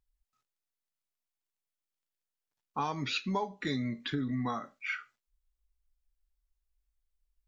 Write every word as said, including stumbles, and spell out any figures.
I'm smoking too much.